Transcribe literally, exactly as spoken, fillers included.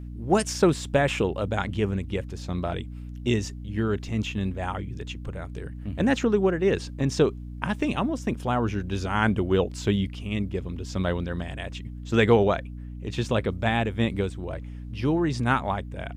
what's so special about giving a gift to somebody is your attention and value that you put out there. Mm-hmm. And that's really what it is. And so I think I almost think flowers are designed to wilt so you can give them to somebody when they're mad at you. So they go away. It's just like a bad event goes away. Jewelry's not like that.